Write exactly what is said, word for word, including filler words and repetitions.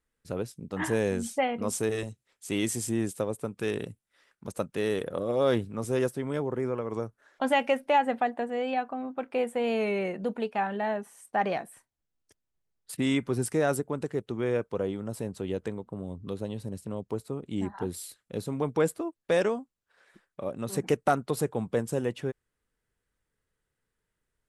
¿sabes? ¿En Entonces, no serio? sé, sí, sí, sí, está bastante, bastante, ay, no sé, ya estoy muy aburrido, la verdad. O sea que te hace falta ese día como porque se duplicaban las tareas. Sí, pues es que haz de cuenta que tuve por ahí un ascenso, ya tengo como dos años en este nuevo puesto y Ajá. pues es un buen puesto, pero ah, no sé qué tanto se compensa el hecho